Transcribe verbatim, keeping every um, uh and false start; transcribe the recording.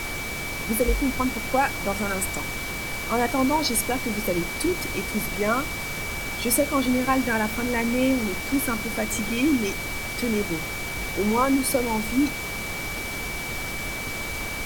Vous allez comprendre pourquoi dans un instant. En attendant, j'espère que vous allez toutes et tous bien. Je sais qu'en général, vers la fin de l'année, on est tous un peu fatigués, mais tenez bon. Au moins, nous sommes en vie.